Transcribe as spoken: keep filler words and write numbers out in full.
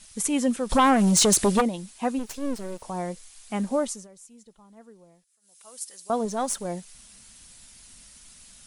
The season for plowing is just beginning. Heavy teams are required, and horses are seized upon everywhere, from the post as well as elsewhere.